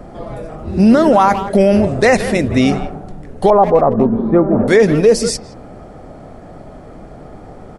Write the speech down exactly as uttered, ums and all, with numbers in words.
Não há como defender colaborador do seu governo nesses